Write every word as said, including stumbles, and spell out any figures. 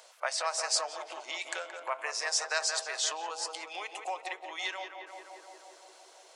Vai ser uma sessão muito rica, com a presença dessas pessoas que muito contribuíram